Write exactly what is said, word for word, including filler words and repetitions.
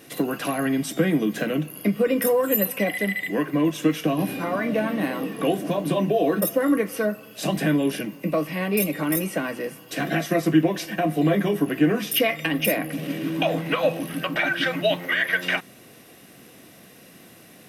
For retiring in Spain, Lieutenant. Inputting coordinates, Captain. Work mode switched off. Powering down now. Golf clubs on board. Affirmative, sir. Suntan lotion. In both handy and economy sizes. Tapas recipe books and flamenco for beginners. Check and check. Oh no! The pension won't make it, Captain.